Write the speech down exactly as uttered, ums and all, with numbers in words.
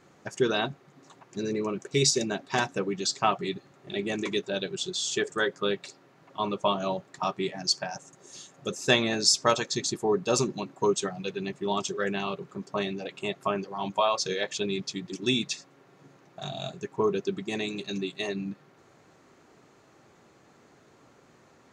after that, and then you want to paste in that path that we just copied. And again, to get that, it was just shift right click on the file, copy as path. But the thing is, Project sixty-four doesn't want quotes around it, and if you launch it right now, it'll complain that it can't find the ROM file, so you actually need to delete uh, the quote at the beginning and the end.